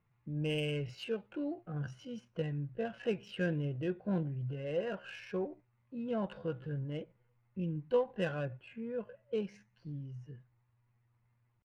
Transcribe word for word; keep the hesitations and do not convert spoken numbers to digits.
mais surtout un système perfectionné de conduit d'air chaud y entretenait une température exquise.